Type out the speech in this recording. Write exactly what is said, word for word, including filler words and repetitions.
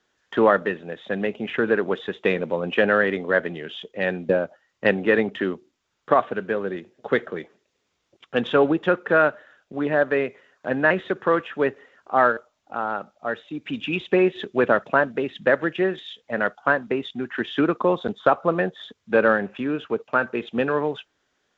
to our business and making sure that it was sustainable and generating revenues and uh, and getting to profitability quickly. And so we took uh, we have a, a nice approach with our uh, our C P G space, with our plant-based beverages and our plant-based nutraceuticals and supplements that are infused with plant-based minerals,